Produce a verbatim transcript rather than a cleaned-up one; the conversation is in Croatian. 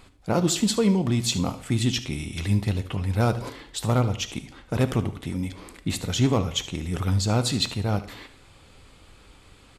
Rad u svim svojim oblicima, fizički ili intelektualni rad, stvaralački, reproduktivni, istraživalački ili organizacijski rad,